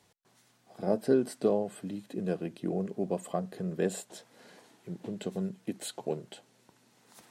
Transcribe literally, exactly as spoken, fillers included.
Rattelsdorf liegt in der Region Oberfranken-West im unteren Itzgrund.